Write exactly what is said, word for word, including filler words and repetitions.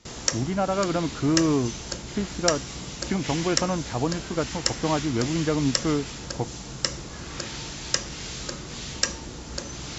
우리나라가 그러면 그 케이스가 지금 정부에서는 자본 유출 같은 거 걱정하지 외국인 자금 유출 걱